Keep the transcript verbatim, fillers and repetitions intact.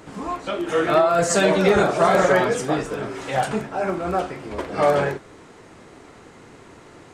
Uh, so you can do the prize rounds for these though. Yeah. I don't, I'm not thinking about that. Alright.